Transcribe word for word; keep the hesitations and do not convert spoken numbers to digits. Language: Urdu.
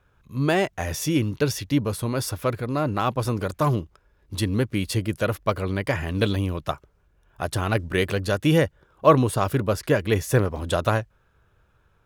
میں ایسی انٹر سٹی بسوں میں سفر کرنا ناپسند کرتا ہوں جن میں پیچھے کی طرف پکڑنے کا ہینڈل نہیں ہوتا۔ اچانک بریک لگ جاتی ہے اور مسافر بس کے اگلے حصے میں پہنچ جاتا ہے۔